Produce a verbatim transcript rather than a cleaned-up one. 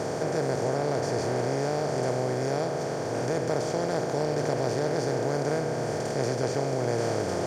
Mejorar la accesibilidad y la movilidad de personas con discapacidad que se encuentren en situación vulnerable.